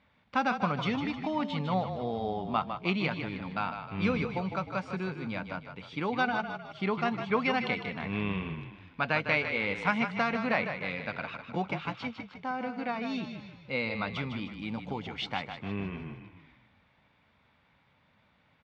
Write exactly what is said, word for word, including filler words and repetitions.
ただこの準備工事の、まあ、エリアというのが、うん、いよいよ本格化するにあたって広がら広が広げなきゃいけない、うん、まあ、大体、えー、さんヘクタールぐらい、えー、だから合計はちヘクタールぐらい、えーまあ、準備の工事をしたい、うん